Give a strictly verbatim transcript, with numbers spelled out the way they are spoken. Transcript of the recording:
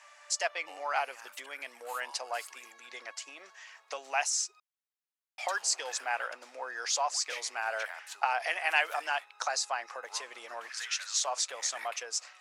stepping more out of the doing and more into like the leading a team, the less hard skills matter and the more your soft skills matter. Uh, and and I, I'm not classifying productivity and organization as a soft skill so much as